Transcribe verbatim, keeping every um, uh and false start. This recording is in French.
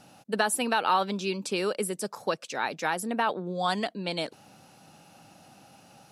The best thing about Olive and June, too, is it's a quick dry. It dries in about one minute.